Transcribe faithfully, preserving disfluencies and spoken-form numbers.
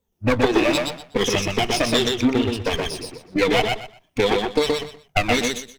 no podrà presentar-se més d'una instància, llevat que opta a més